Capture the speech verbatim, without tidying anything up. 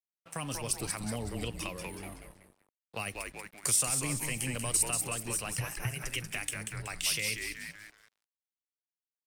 promise was to have more willpower, you know? Like, cause I've been thinking about stuff like this, like, I need to get back in, like, shape.